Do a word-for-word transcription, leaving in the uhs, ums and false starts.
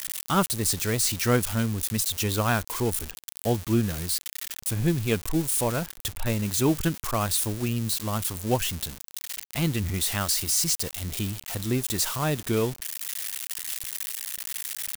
After this address, he drove home with Mister Josiah Crawford, Old Bluenose, for whom he had pulled fodder to pay an exorbitant price for Weems' Life of Washington, and in whose house his sister and he had lived as hired girl